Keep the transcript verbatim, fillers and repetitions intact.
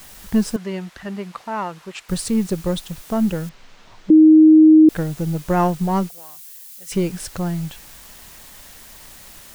This of the impending cloud which precedes a burst of thunder, thicker than the brow of Magua, as he exclaimed,